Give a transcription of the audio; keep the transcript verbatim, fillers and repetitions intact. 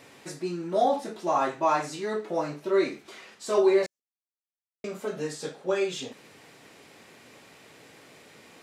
is being multiplied by zero point three. So we are looking for this equation.